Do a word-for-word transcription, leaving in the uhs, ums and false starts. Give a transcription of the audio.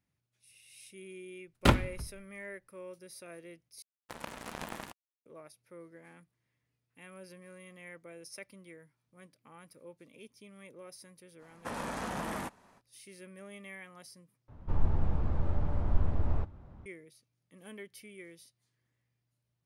she, by some miracle, decided to Lost program and was a millionaire by the second year. Went on to open eighteen weight loss centers around the country. She's a millionaire in less than years. In under two years.